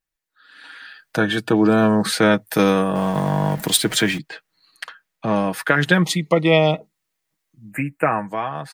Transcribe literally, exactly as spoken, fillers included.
Takže to budeme muset uh, prostě přežít. Uh, v každém případě vítám vás